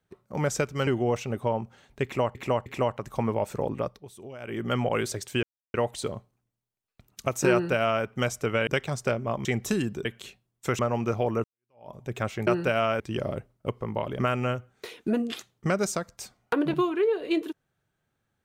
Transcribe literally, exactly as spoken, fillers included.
Om jag sätter mig tjugo år sedan det kom, det är klart, klart, klart att det kommer vara föråldrat. Och så är det ju med Mario sextiofyra också. Att säga mm. att det är ett mästerverk, det kan stämma sin tid. Först, men om det håller, det kanske inte mm. att det, är, det gör, uppenbarligen. Men, men med det sagt. Ja, men det vore ju intressant